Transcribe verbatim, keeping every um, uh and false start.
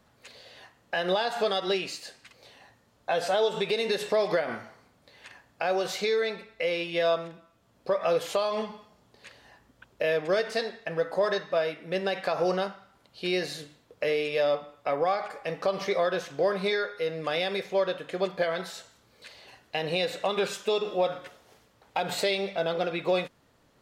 And last but not least, as I was beginning this program, I was hearing a, um, a song uh, written and recorded by Midnight Kahuna. He is a, uh, a rock and country artist born here in Miami, Florida to Cuban parents. And he has understood what I'm saying, and I'm going to be going